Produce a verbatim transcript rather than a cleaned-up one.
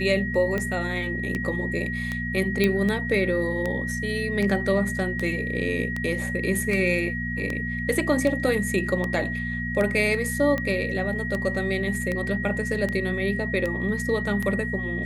el Pogo estaba en, en como que en tribuna, pero sí me encantó bastante eh, ese, ese, eh, ese concierto en sí como tal, porque he visto que la banda tocó también este, en otras partes de Latinoamérica, pero no estuvo tan fuerte como